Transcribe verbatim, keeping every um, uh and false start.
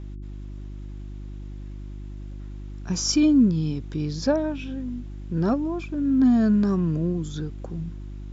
осенние пейзажи наложенные на музыку